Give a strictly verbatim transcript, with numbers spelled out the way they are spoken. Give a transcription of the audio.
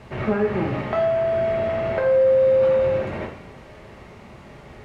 Closing.